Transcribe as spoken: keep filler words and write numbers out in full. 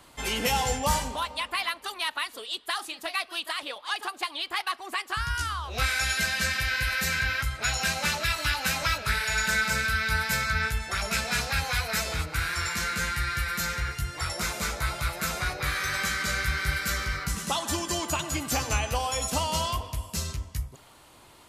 hiệu ngôn. Một nhà Thái Lan中nhà反水一早前吹街對詐謠，愛衝上雨睇白共產操。